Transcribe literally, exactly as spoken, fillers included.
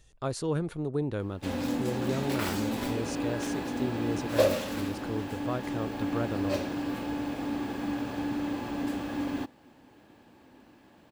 I saw him from the window, madam. He is a young man that appears scarce sixteen years of age, and is called the Viscount de Bragelonne.